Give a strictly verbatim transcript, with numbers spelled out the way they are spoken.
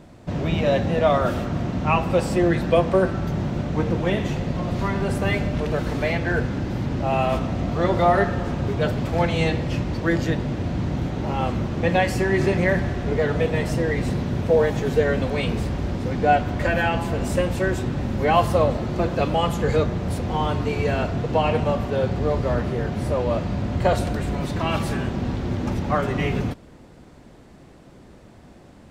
We uh, did our Alpha Series bumper with the winch on the front of this thing with our Commander um, grill guard. We've got the twenty inch rigid um, Midnight Series in here. We've got our Midnight Series four inchers there in the wings. So we've got cutouts for the sensors. We also put the monster hooks on the, uh, the bottom of the grill guard here. So uh, customers from Wisconsin, Harley Davidson.